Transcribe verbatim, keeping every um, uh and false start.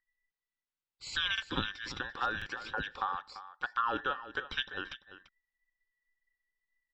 Seafood is composed of three parts: the udder, the pickle,